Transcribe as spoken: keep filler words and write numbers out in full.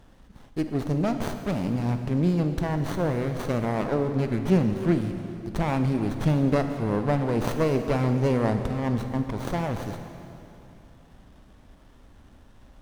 It was the next spring after me and Tom Sawyer set our old nigger Jim free, the time he was chained up for a runaway slave down there on Tom's Uncle Silas's